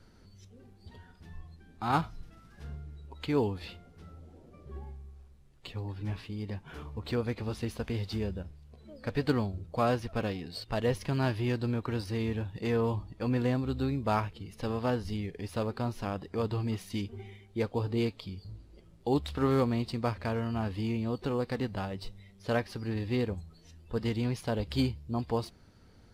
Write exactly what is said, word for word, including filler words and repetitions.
Ah? O que houve? O que houve, minha filha? O que houve é que você está perdida. Capítulo um. Quase paraíso. Parece que é o navio do meu cruzeiro. Eu... Eu me lembro do embarque. Estava vazio. Eu estava cansado. Eu adormeci. E acordei aqui. Outros provavelmente embarcaram no navio em outra localidade. Será que sobreviveram? Poderiam estar aqui? Não posso...